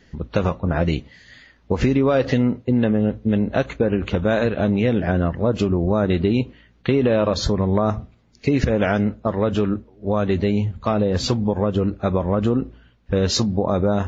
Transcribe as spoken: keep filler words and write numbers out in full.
متفق عليه. وفي رواية إن من, من أكبر الكبائر أن يلعن الرجل والديه. قيل يا رسول الله كيف يلعن الرجل والديه؟ قال يسب الرجل أبا الرجل فيسب أباه